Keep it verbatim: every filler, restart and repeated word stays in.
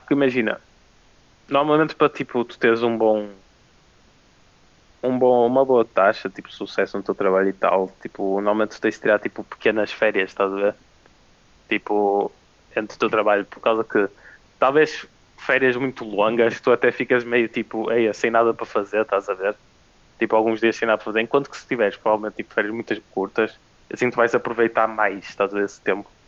Porque imagina, normalmente para tipo, tu teres um bom, um bom, uma boa taxa, tipo sucesso no teu trabalho e tal, tipo, normalmente tu tens de tirar tipo pequenas férias, estás a ver? Tipo, entre o teu trabalho, por causa que talvez férias muito longas, tu até ficas meio tipo, ei, sem nada para fazer, estás a ver? Tipo, alguns dias sem nada para fazer, enquanto que se tiveres provavelmente tipo férias muito curtas, assim tu vais aproveitar mais, estás a ver, esse tempo.